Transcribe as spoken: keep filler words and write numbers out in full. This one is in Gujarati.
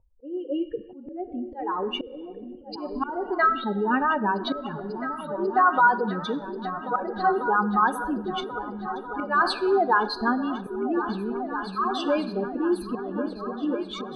એ એક કુદરતી તળાવ છે જે ભારતના હરિયાણા રાજ્યના ફરીદાબાદ નજીક વડખલ ગામમાં સ્થિત છે. રાષ્ટ્રીય રાજધાની દિલ્હીથી આશરે બત્રીસ કિલોમીટર દૂર છે.